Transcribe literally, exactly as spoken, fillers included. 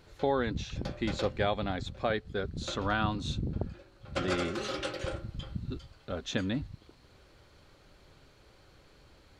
four inch piece of galvanized pipe that surrounds the uh, chimney.